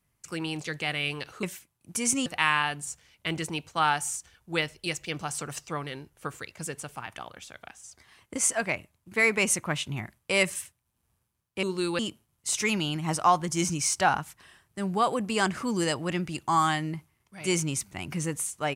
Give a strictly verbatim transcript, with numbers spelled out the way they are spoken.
means you're getting if Disney ads and Disney Plus with E S P N Plus sort of thrown in for free because it's a five dollar service. This okay, very basic question here. If, if Hulu streaming has all the Disney stuff, then what would be on Hulu that wouldn't be on right. Disney's thing? Because it's like